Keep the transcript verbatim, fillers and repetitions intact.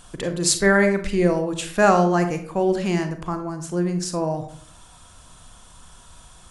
of despairing appeal which fell like a cold hand upon one's living soul.